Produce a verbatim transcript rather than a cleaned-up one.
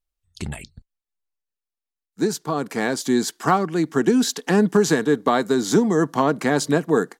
Good night. This podcast is proudly produced and presented by the Zoomer Podcast Network,